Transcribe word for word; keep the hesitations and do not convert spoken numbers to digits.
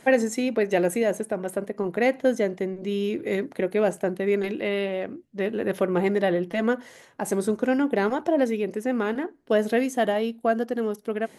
Parece sí, pues ya las ideas están bastante concretas, ya entendí, eh, creo que bastante bien el, eh, de, de forma general el tema. Hacemos un cronograma para la siguiente semana. Puedes revisar ahí cuándo tenemos programa.